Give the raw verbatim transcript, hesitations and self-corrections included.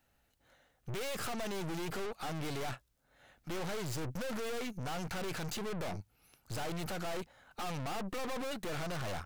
बे खामानि गैयैखौ आं गेलेया। बेवहाय जोबनो गैयै नांथारै खान्थिफोर दं जायनि थाखाय आं माब्लाबाबो देरहानो हाया।